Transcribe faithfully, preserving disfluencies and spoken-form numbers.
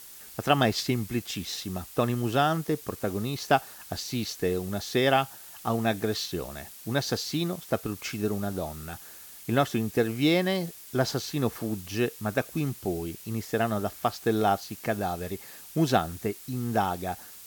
La trama è semplicissima. Tony Musante, protagonista, assiste una sera a un'aggressione. Un assassino sta per uccidere una donna. Il nostro interviene, l'assassino fugge, ma da qui in poi inizieranno ad affastellarsi i cadaveri. Musante indaga